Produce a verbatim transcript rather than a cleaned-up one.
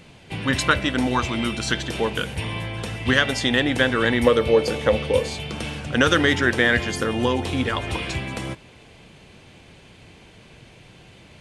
We expect even more as we move to sixty-four bit. We haven't seen any vendor or any motherboards that come close. Another major advantage is their low heat output.